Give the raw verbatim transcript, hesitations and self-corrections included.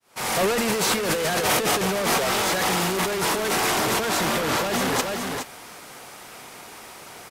Already this year they had a fifth in Norfolk, second in Newburyport, first in Point Pleasant.